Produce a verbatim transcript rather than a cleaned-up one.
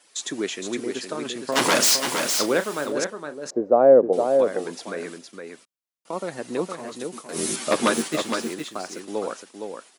tuition, we made astonishing progress. And whatever my whatever my less desirable requirements may have, may have, Father had no cause no cause of my deficiency in classic lore.